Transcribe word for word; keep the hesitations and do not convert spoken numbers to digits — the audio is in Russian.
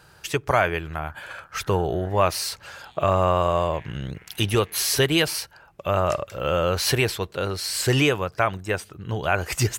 Правильно, что у вас э, идет срез, э, срез вот слева, там, где, ну, где